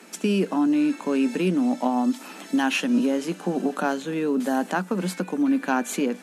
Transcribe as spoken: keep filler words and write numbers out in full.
Svi oni koji brinu o našem jeziku ukazuju da takva vrsta komunikacije